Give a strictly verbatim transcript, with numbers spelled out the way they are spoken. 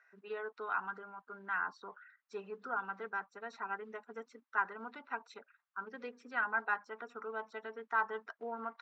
বিয়ারও তো আমাদের মতন না। সো যেহেতু আমাদের বাচ্চারা সারাদিন দেখা যাচ্ছে তাদের মতোই থাকছে, আমি তো দেখছি যে আমার বাচ্চাটা ছোট বাচ্চাটা যে তাদের ওর মতো